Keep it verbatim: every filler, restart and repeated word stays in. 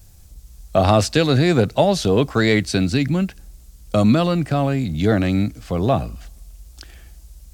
A hostility that also creates in Siegmund a melancholy yearning for love.